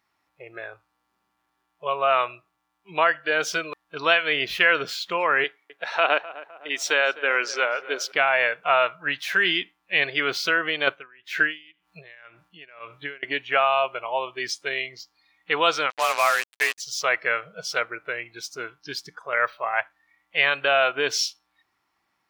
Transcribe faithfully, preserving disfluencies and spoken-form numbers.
Amen. Well, um, Mark Denson let me share the story. Uh, he said there was uh, this guy at a retreat, and he was serving at the retreat and, you know, doing a good job and all of these things. It wasn't one of our retreats. It's like a, a separate thing, just to just to clarify. And uh, this